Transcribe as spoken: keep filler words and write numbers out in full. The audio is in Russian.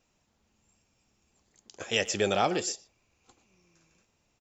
а я тебе нравлюсь